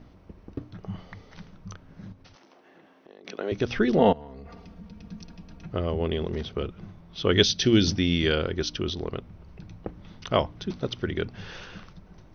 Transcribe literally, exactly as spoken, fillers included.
Can I make it three long? Uh, won't you let me split it? So I guess two is the uh, I guess two is the limit. Oh, two, that's pretty good.